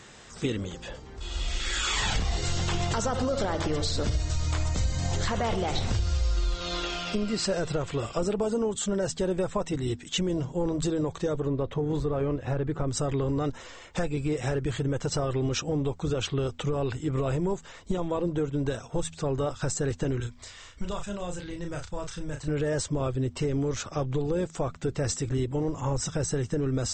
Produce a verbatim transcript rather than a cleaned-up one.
verməyib. Azadlıq Radiosu. Xəbərlər. İndi isə ətraflı. Azərbaycan ordusunun əskəri vəfat edib. iki min onuncu ilin oktyabrında Tovuz rayon hərbi komissarlığından həqiqi hərbi xidmətə çağırılmış on doqquz yaşlı Tural İbrahimov yanvarın dördündə hospitalda xəstəlikdən ölüb. Müdafiə Nazirliyinin mətbuat xidmətinin rəis müavini Teymur Abdullayev faktı təsdiqləyib. Onun hansı xəstəlikdən ölməsi